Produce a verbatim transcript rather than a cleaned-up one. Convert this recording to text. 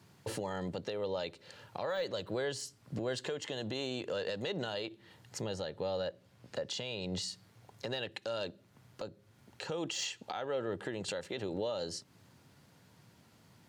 for him, but they were like, all right, like, where's where's Coach going to be at midnight? And somebody's like, well, that, that changed. And then a, a, a coach, I wrote a recruiting story, I forget who it was,